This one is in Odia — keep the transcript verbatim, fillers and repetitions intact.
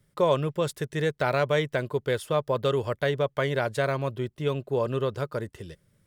ଙ୍କ ଅନୁପସ୍ଥିତିରେ ତାରାବାଇ ତାଙ୍କୁ ପେଶୱା ପଦରୁ ହଟାଇବା ପାଇଁ ରାଜାରାମ ଦ୍ୱିତୀୟଙ୍କୁ ଅନୁରୋଧ କରିଥିଲେ ।